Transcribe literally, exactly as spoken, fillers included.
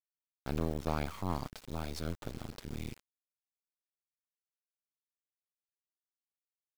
and all thy heart lies open unto me.